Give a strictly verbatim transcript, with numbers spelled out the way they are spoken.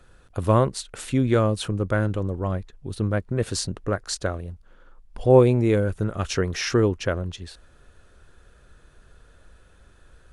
Advanced a few yards from the band on the right was a magnificent black stallion, pawing the earth and uttering shrill challenges.